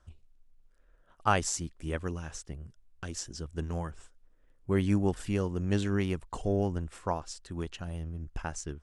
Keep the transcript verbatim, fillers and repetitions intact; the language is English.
I seek the everlasting ices of the north, where you will feel the misery of cold and frost to which I am impassive.